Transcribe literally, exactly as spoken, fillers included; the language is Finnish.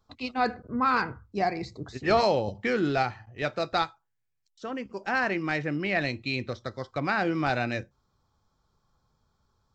noita maanjäristyksiä. Joo, kyllä. Ja tota, se on niin kuin äärimmäisen mielenkiintoista, koska mä ymmärrän, että